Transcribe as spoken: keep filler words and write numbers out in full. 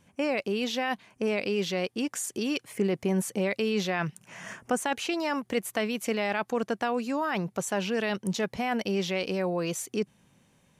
AirAsia, AirAsia X и Philippines AirAsia. По сообщениям представителя аэропорта Таоюань, пассажиры Japan Asia Airways и